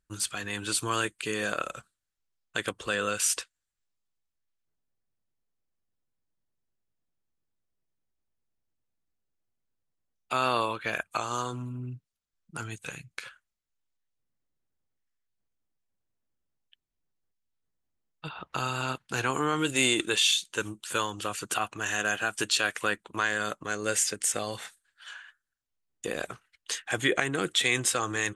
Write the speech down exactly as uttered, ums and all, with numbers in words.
It's by names. It's more like a uh, like a playlist. Oh, okay. Um, let me think. Uh, I don't remember the the sh the films off the top of my head. I'd have to check like my uh, my list itself. Yeah. Have you? I know Chainsaw Man